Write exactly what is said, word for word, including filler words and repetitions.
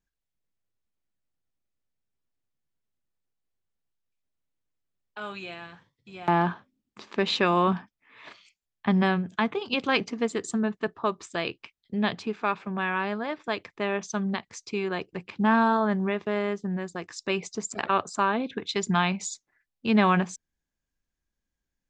Oh yeah. Yeah, for sure. And um I think you'd like to visit some of the pubs like not too far from where I live. Like there are some next to like the canal and rivers and there's like space to sit outside, which is nice. You know, on a